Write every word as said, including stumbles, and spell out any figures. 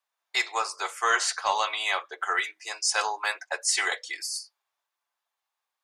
It was the first colony of the Corinthian settlement at Syracuse.